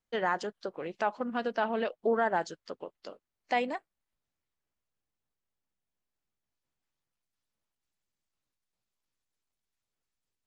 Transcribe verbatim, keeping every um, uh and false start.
রাজত্ব করি, তখন হয়তো তাহলে ওরা রাজত্ব করতো, তাই না?